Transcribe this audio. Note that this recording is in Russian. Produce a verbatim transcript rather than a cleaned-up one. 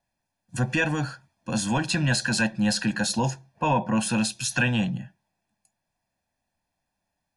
Во-первых, позвольте мне сказать несколько слов по вопросу распространения.